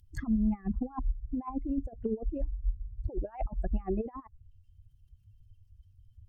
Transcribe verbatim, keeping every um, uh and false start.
ทำงานเพราะว่าแม่พี่จะรู้ว่าพี่ถูกไล่ออกจากงานไม่ได้